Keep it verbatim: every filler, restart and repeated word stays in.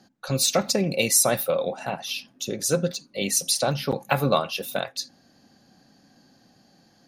Constructing a cipher or hash to exhibit a substantial avalanche effect.